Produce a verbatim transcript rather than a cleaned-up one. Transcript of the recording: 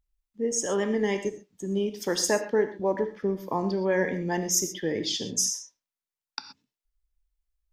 This eliminated the need for separate waterproof underwear in many situations.